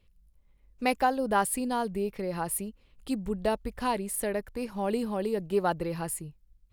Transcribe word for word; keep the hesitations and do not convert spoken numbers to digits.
ਮੈਂ ਕੱਲ੍ਹ ਉਦਾਸੀ ਨਾਲ ਦੇਖ ਰਿਹਾ ਸੀ ਕੀ ਬੁੱਢਾ ਭਿਖਾਰੀ ਸੜਕ 'ਤੇ ਹੌਲੀ ਹੌਲੀ ਅੱਗੇ ਵਧ ਰਿਹਾ ਸੀ।